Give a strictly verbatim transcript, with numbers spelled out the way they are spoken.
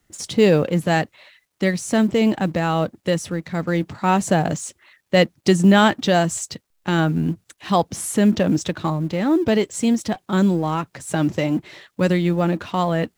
too, is that there's something about this recovery process that does not just um, help symptoms to calm down, but it seems to unlock something, whether you want to call it